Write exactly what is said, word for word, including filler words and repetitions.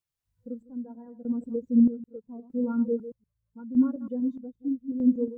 Кыргызстандагы аялдар маселеси Нью-Йоркто талкууланды. Мадумаров Жаныш Башкиев менен жолугушуу